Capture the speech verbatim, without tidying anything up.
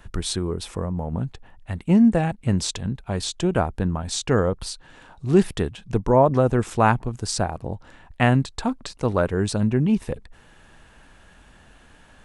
pursuers for a moment, and in that instant I stood up in my stirrups, lifted the broad leather flap of the saddle, and tucked the letters underneath it.